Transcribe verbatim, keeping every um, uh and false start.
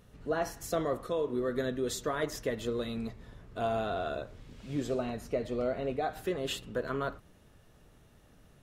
Last summer of Code, we were going to do a stride scheduling uh, userland scheduler, and it got finished, but I'm not